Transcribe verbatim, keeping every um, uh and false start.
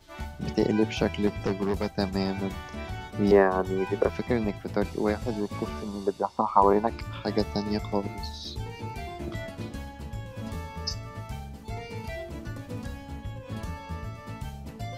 بتقلب شكل التجربة تماما، يعني بيبقى فاكر انك في طريق واحد وتكتشف ان اللي بيحصل حوالينك حاجة تانية خالص.